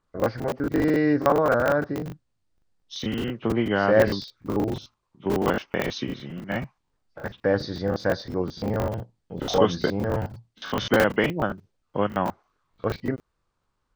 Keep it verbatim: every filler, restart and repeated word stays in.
Eu gosto muito de Valorant, Sim, tô ligado. C S, Do, do FPSzinho, né? FPSzinho, CSGOzinho, um Tu se considera, CODzinho. se considera bem, mano? Ou não? Gosto de